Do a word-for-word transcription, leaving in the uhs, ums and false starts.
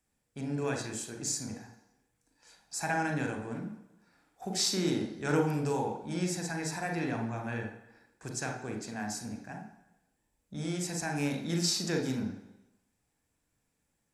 인도하실 수 있습니다. 사랑하는 여러분, 혹시 여러분도 이 세상에 사라질 영광을 붙잡고 있지는 않습니까? 이 세상의 일시적인